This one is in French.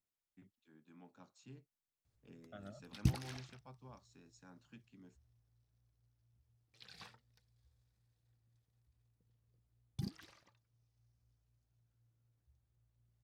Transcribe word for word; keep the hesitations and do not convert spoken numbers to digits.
de, de mon quartier. Et c'est vraiment mon échappatoire. C'est, c'est un truc qui me fait